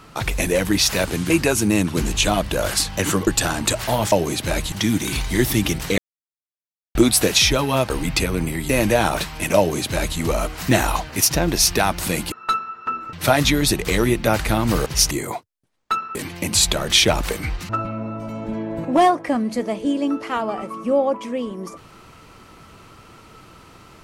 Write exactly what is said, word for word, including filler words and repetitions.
And every step in it doesn't end when the job does. And from overtime to off, always back your duty, you're thinking air. Boots that show up, a retailer near you, stand out, and always back you up. Now, it's time to stop thinking. Find yours at Ariat dot com or you and start shopping. Welcome to the healing power of your dreams.